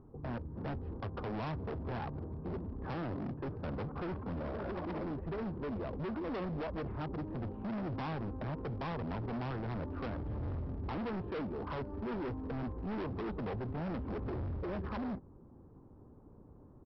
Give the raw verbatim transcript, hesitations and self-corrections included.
At such a colossal gap, it's time to send a person there. In today's video, we're going to learn what would happen to the human body at the bottom of the Mariana Trench. I'm going to show you how serious and irreversible the damage would be, and how many